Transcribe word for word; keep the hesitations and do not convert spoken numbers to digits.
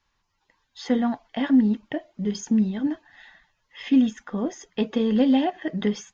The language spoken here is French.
Selon Hermippe de Smyrne, Philiscos était l'élève de St.